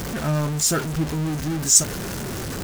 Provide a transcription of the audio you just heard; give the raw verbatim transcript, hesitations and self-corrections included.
um, certain people who do decide